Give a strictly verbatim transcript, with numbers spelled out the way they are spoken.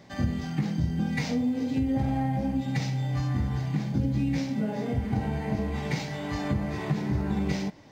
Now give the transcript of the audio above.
Would you lie? Would you run and hide?